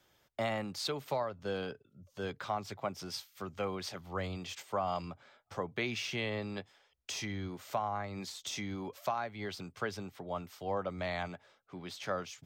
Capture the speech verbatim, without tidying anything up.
And so far, the the consequences for those have ranged from probation to fines to five years in prison for one Florida man who was charged